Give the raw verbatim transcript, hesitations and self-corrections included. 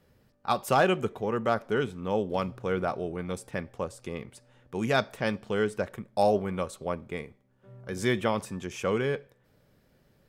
Outside of the quarterback, there's no one player that will win us ten plus games. But we have ten players that can all win us one game. Isaiah Johnson just showed it.